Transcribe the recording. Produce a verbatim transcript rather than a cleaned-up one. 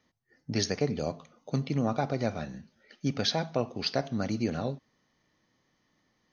Des d'aquest lloc continuà cap a llevant i passà pel costat meridional.